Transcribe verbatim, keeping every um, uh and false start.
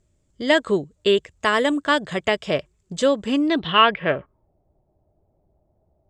लघु एक तालम का घटक है जो भिन्न भाग है।